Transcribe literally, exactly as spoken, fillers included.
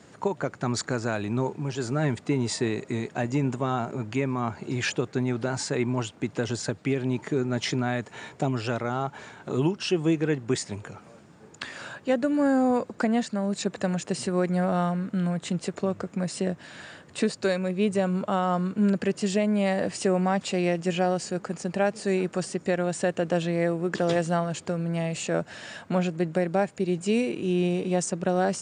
Как там сказали, но мы же знаем в теннисе один-два гема и что-то не удастся, и может быть даже соперник начинает, там жара. Лучше выиграть быстренько. Я думаю, конечно, лучше, потому что сегодня ну, очень тепло, как мы все чувствуем и видим. На протяжении всего матча я держала свою концентрацию, и после первого сета даже я его выиграла. Я знала, что у меня еще может быть борьба впереди, и я собралась